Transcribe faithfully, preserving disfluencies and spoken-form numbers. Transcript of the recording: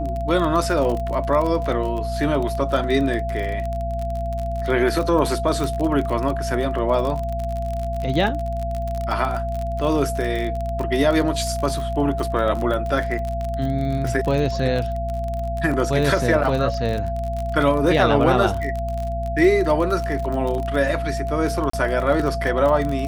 bueno, no se lo aplaudo, pero sí me gustó también de que regresó todos los espacios públicos, ¿no? Que se habían robado. ¿Ella? Ajá, todo este, porque ya había muchos espacios públicos para el ambulantaje. Mm, sí. Puede ser. Los puede ser, puede brava. ser. Pero deja, lo bueno es que, sí, lo bueno es que como refres y todo eso los agarraba y los quebraba ahí